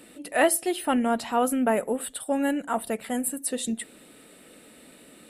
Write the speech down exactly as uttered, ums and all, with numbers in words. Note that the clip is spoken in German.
liegt östlich von Nordhausen bei Uftrungen auf der Grenze zwischen Thüringen